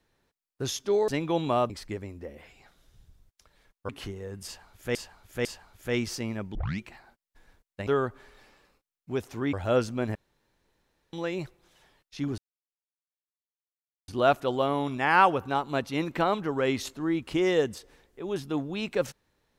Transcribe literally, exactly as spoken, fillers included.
The story of single mother Thanksgiving Day. Her kids face, face, facing a bleak Thanksgiving with three. Her husband had family. She was left alone now with not much income to raise three kids. It was the week of